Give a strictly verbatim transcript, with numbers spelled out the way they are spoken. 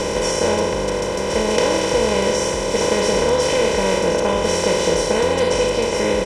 So the main thing is, is there's an illustrated guide with all the stitches, but I'm going to take you through